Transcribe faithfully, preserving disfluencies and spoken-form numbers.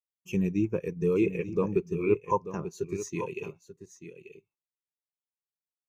کندی و ادعای اقدام به ترور پاپ توسط سی آی ای